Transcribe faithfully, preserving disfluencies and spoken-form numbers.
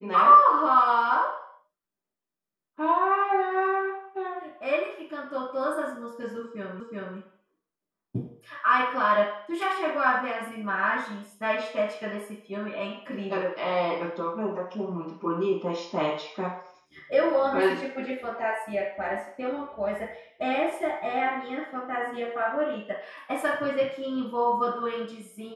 né? Aham! Caraca! Ele que cantou todas as músicas do filme, do filme. Ai, Clara, tu já chegou a ver as imagens da estética desse filme? É incrível. É, eu tô vendo aqui, muito bonita a estética. Eu amo esse Mas, tipo de fantasia, Clara. Se tem uma coisa, essa é a minha fantasia favorita. Essa coisa que envolva duendezinho,